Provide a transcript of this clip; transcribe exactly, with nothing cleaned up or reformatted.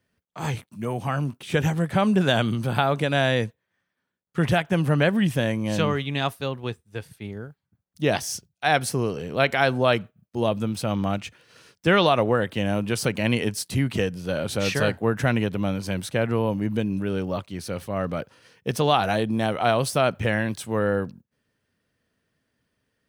I no harm should ever come to them. How can I protect them from everything? And so are you now filled with the fear? Yes, absolutely. Like I like love them so much. They're a lot of work, you know, just like any, it's two kids though. So it's sure. like, we're trying to get them on the same schedule and we've been really lucky so far, but it's a lot. I never, I always thought parents were